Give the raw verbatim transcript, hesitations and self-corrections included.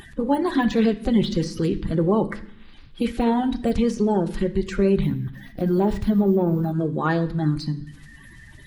But when the hunter had finished his sleep and awoke, he found that his love had betrayed him and left him alone on the wild mountain.